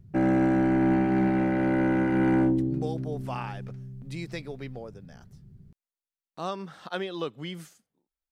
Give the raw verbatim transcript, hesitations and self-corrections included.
mobile vibe. Do you think it will be more than that? Um, I mean, look, we've